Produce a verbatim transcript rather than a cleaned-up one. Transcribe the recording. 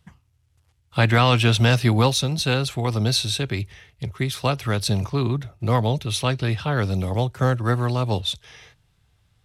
Hydrologist Matthew Wilson says for the Mississippi, increased flood threats include normal to slightly higher than normal current river levels.